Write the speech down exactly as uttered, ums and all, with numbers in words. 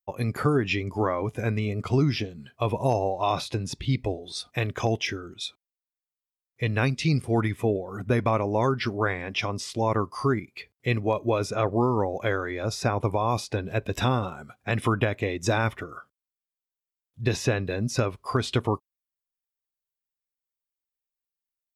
encouraging growth and the inclusion of all Austin's peoples and cultures. In nineteen forty-four, they bought a large ranch on Slaughter Creek, in what was a rural area south of Austin at the time, and for decades after. Descendants of Christopher